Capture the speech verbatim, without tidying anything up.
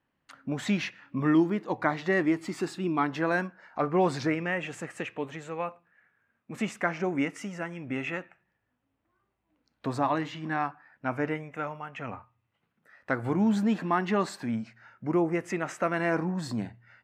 Musíš mluvit o každé věci se svým manželem, aby bylo zřejmé, že se chceš podřizovat. Musíš s každou věcí za ním běžet. To záleží na, na vedení tvého manžela. Tak v různých manželstvích budou věci nastavené různě.